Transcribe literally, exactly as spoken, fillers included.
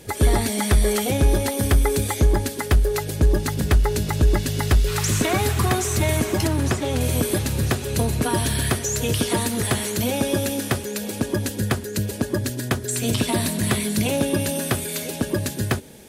Sihlangane